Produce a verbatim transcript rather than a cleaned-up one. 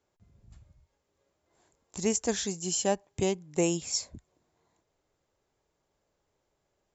триста шестьдесят пять дейс